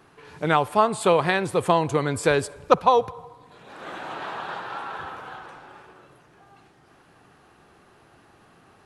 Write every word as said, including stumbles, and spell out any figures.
And Alfonso hands the phone to him and says, "The Pope."